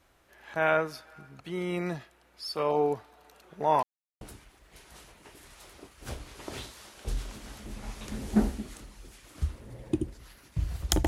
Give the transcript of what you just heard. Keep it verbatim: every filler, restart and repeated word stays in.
has been so long.